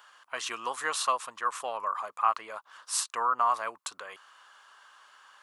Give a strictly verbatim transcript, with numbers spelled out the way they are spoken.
As you love yourself and your father, Hypatia, stir not out today.